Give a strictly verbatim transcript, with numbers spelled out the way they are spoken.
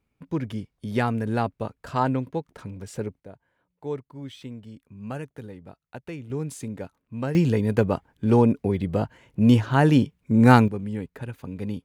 ꯃꯅꯤꯄꯨꯔꯒꯤ ꯌꯥꯝꯅ ꯂꯥꯞꯄ ꯈꯥ ꯅꯣꯡꯄꯣꯛ ꯊꯪꯕ ꯁꯔꯨꯛꯇ ꯀꯣꯔꯀꯨꯁꯤꯡꯒꯤ ꯃꯔꯛꯇ ꯂꯩꯕ ꯑꯇꯩ ꯂꯣꯟꯁꯤꯡꯒ ꯃꯔꯤ ꯂꯩꯅꯗꯕ ꯂꯣꯟ ꯑꯣꯏꯔꯤꯕ ꯅꯤꯍꯥꯂꯤ ꯉꯥꯡꯕ ꯃꯤꯑꯣꯏ ꯈꯔ ꯐꯪꯒꯅꯤ꯫